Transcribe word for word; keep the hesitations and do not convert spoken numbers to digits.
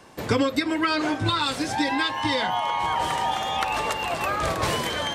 Come on, give him a round of applause. It's getting up there.